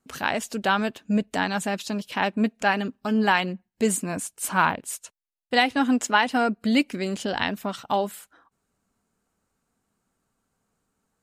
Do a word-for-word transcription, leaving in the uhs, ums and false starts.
Preis du damit mit deiner Selbstständigkeit, mit deinem Online-Business zahlst. Vielleicht noch ein zweiter Blickwinkel einfach auf